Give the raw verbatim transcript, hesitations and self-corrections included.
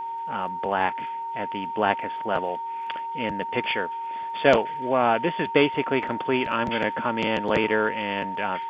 uh, black at the blackest level in the picture. So uh, this is basically complete. I'm going to come in later and uh,